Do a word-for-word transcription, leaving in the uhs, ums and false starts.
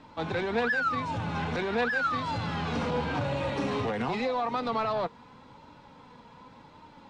Entre Lionel Messi, entre Lionel Messi bueno. y Diego Armando Maradona.